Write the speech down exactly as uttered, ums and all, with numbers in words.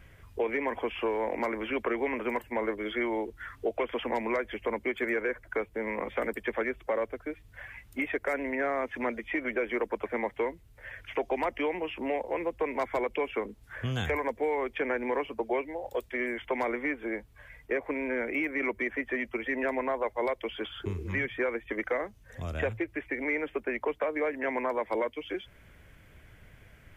ο δήμαρχος ο Μαλεβιζίου, ο προηγούμενος δήμαρχος του Μαλεβιζίου, ο Κώστας ο Μαμουλάκης, τον οποίο και διαδέχτηκα στην, σαν επικεφαλής της παράταξης, είχε κάνει μια σημαντική δουλειά γύρω από το θέμα αυτό. Στο κομμάτι όμως μόνο των αφαλατώσεων, ναι. θέλω να πω και να ενημερώσω τον κόσμο ότι στο Μαλεβίζι έχουν ήδη υλοποιηθεί και λειτουργεί μια μονάδα αφαλάτωσης mm-hmm. δύο χιλιάδες κυβικά. Ωραία. Και αυτή τη στιγμή είναι στο τελικό στάδιο άλλη μια μονάδα αφαλάτωσης.